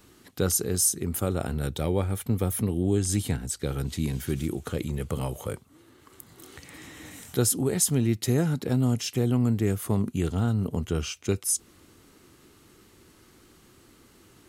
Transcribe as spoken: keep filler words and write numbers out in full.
dass es im Falle einer dauerhaften Waffenruhe Sicherheitsgarantien für die Ukraine brauche. Das U S-Militär hat erneut Stellungen der vom Iran unterstützten